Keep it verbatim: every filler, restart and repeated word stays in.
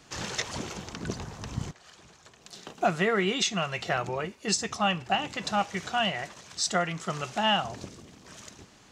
A variation on the cowboy is to climb back atop your kayak, starting from the bow.